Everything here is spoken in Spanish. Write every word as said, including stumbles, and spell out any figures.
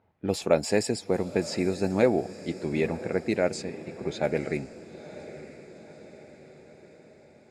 Los franceses fueron vencidos de nuevo y tuvieron que retirarse y cruzar el Rin.